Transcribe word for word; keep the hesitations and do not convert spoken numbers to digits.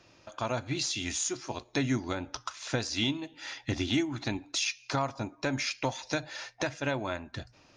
Aqrab-is yessufeɣ tayuga n tqeffazin d yiwet n tcekkart tamecṭuḥt tafrawant.